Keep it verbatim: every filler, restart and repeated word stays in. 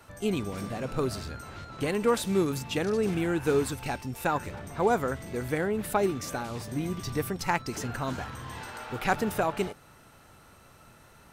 anyone that opposes him. Ganondorf's moves generally mirror those of Captain Falcon. However, their varying fighting styles lead to different tactics in combat. Where Captain Falcon